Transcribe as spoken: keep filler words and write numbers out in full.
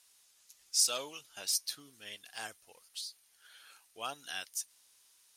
Seoul has two main airports, one at